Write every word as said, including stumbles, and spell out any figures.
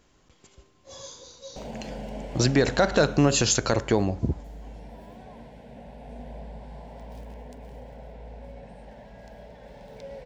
сбер, как ты относишься к артему?